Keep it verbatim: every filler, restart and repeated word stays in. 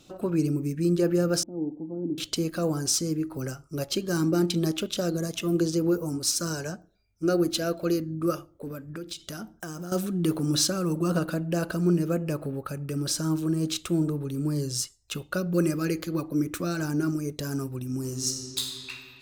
kubiri mu bibinja by'abasawo okuvayo ne kiteeka wansi ebikola nga kigamba nti nakyo kyagala kyongezebwe omusaala nga bwe kyakoleddwa ku baddokita abaavudde ku musaala ogw'akakadde akamu ne badda ku bukadde musanvu n'ekitundu buli mwezi kyokka bo ne balekebwa ku mitwalo ana mu etaano buli mwezi.